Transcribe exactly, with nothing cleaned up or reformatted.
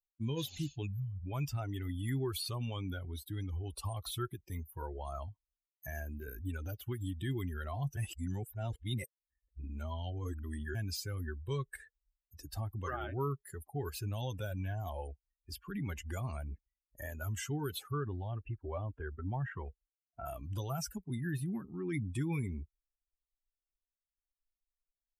most people know at one time, you know, you were someone that was doing the whole talk circuit thing for a while. And, uh, you know, that's what you do when you're an author. You No, you're trying to sell your book, to talk about right. your work, of course. And all of that now is pretty much gone. And I'm sure it's hurt a lot of people out there. But Marshall, um, the last couple of years, you weren't really doing